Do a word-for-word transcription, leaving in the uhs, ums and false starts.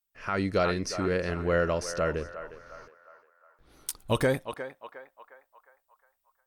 how you got into it and where it all started. Okay. Okay. Okay. Okay.